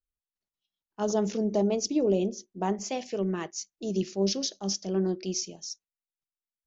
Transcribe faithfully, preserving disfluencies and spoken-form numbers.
Els enfrontaments violents van ser filmats i difosos als telenotícies.